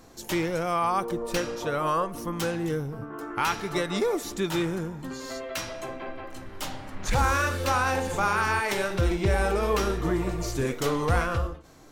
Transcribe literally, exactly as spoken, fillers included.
Sphere architecture unfamiliar, I could get used to this. Time flies by and the yellow and green stick around.